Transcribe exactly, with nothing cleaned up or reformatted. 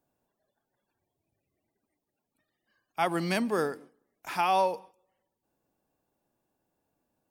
I remember how